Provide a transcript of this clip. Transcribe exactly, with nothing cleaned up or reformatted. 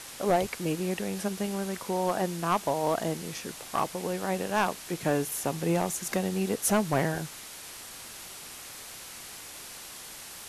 like maybe you're doing something really cool and novel and you should probably write it out because somebody else is going to need it somewhere.